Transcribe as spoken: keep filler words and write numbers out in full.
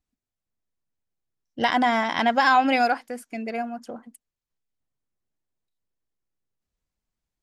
لا انا انا بقى عمري ما روحت اسكندريه ومطروح.